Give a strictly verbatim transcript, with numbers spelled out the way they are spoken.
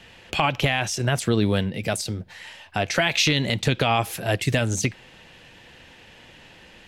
podcasts. And that's really when it got some uh, traction and took off uh, two thousand six.